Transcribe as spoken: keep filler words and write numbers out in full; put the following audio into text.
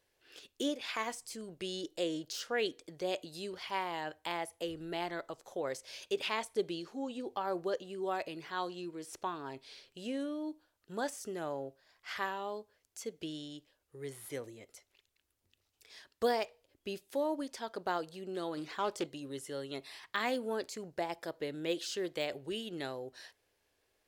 It has to be a trait that you have as a matter of course. It has to be who you are, what you are, and how you respond. You must know how to be resilient. But before we talk about you knowing how to be resilient, I want to back up and make sure that we know